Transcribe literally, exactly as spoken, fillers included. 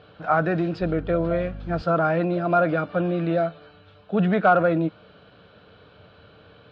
आधे दिन से बैठे हुए यहाँ, सर आए नहीं, हमारा ज्ञापन नहीं लिया, कुछ भी कार्रवाई नहीं।